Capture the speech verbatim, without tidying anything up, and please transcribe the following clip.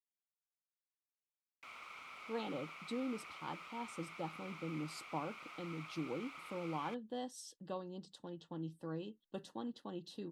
Granted, doing this podcast has definitely been the spark and the joy for a lot of this going into twenty twenty-three, but twenty twenty-two